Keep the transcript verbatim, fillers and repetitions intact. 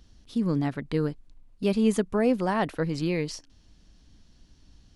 He will never do it, yet he is a brave lad for his years.